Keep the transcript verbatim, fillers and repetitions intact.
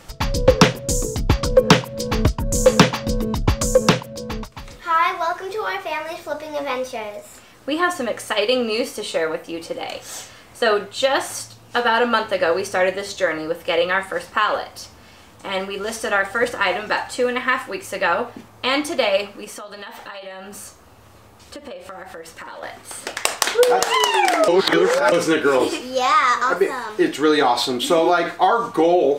Hi, welcome to our family's flipping adventures. We have some exciting news to share with you today. So just about a month ago, we started this journey with getting our first pallet. And we listed our first item about two and a half weeks ago. And today, we sold enough items to pay for our first pallets. Wasn't it, girls? Yeah, awesome. I mean, it's really awesome. So, like, our goal